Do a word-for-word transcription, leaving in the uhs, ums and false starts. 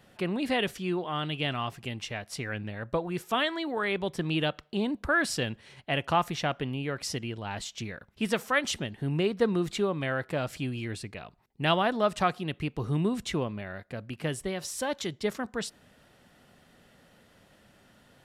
And we've had a few on-again, off-again chats here and there, but we finally were able to meet up in person at a coffee shop in New York City last year. He's a Frenchman who made the move to America a few years ago. Now, I love talking to people who move to America because they have such a different perspective